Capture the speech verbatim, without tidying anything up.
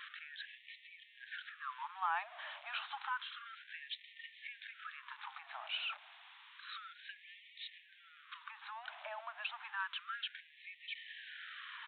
online e os resultados tornam-se destes cento e quarenta televisores. Televisor é uma das novidades mais produzidas.